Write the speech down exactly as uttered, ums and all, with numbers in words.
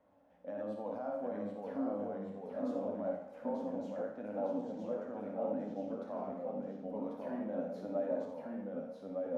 And I was about halfway through, and so my throat constricted, and I was literally unable to talk for about three minutes, and I had three minutes, and I